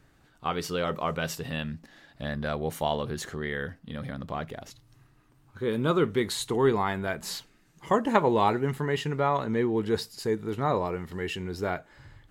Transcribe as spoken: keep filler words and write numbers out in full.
obviously our, our best to him, and uh, we'll follow his career, you know, here on the podcast. Okay, another big storyline that's hard to have a lot of information about, and maybe we'll just say that there's not a lot of information, is that